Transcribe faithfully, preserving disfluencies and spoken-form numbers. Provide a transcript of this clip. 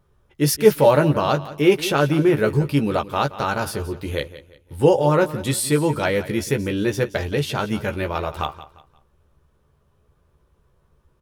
اس کے فوراً بعد ایک شادی میں رگھو کی ملاقات تارا سے ہوتی ہے، وہ عورت جس سے وہ گایتری سے ملنے سے پہلے شادی کرنے والا تھا۔